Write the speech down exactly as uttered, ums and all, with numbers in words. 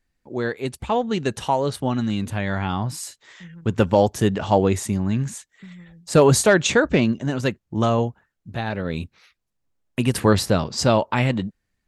where it's probably the tallest one in the entire house mm-hmm. with the vaulted hallway ceilings. Mm-hmm. So it started chirping, and then it was like low battery. It gets worse though. So I had to